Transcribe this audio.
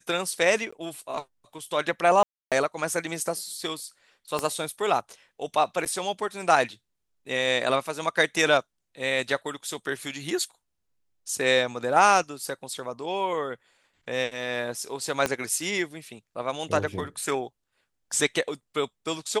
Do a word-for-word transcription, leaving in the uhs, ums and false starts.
transfere o, a custódia para ela. Ela começa a administrar seus, suas ações por lá. Opa, apareceu uma oportunidade. É, ela vai fazer uma carteira é, de acordo com o seu perfil de risco. Se é moderado, se é conservador, é, ou se é mais agressivo, enfim. Ela vai montar de acordo com o seu, que você quer, pelo, pelo seu